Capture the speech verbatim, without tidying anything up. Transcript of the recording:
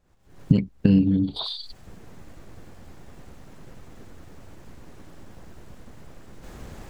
Mm-mm.